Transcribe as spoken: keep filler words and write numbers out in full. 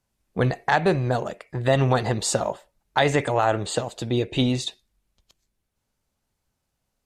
When Abimelech then went himself, Isaac allowed himself to be appeased.